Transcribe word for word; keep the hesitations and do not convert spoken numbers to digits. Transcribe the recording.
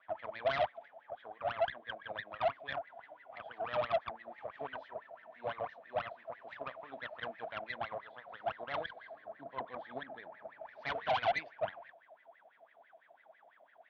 y por consecuente salta a la vista